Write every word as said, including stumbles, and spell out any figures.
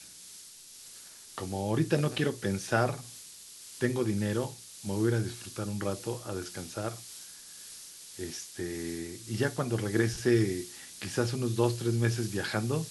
Como ahorita no quiero pensar, tengo dinero, me voy a ir a disfrutar un rato, a descansar. Este, y ya cuando regrese, quizás unos dos, tres meses viajando,